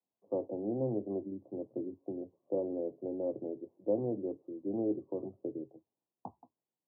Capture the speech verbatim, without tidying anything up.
Томина незамедлительно провести неофициальное пленарное заседание для обсуждения реформ Совета.